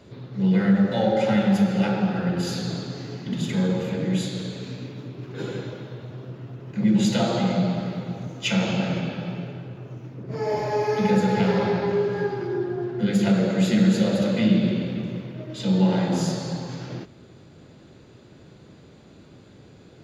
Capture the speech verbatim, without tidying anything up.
We'll learn all kinds of Latin words and historical figures. And we will stop being childlike because of how, or at least how we perceive ourselves to be, so wise.